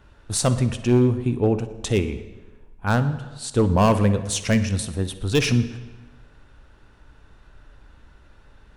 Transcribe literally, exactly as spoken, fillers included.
With something to do, he ordered tea, and, still marvelling at the strangeness of his position,